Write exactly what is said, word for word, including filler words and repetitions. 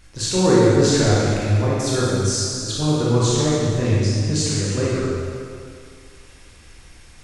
The story of this traffic in white servants is one of the most striking things in the history of labor.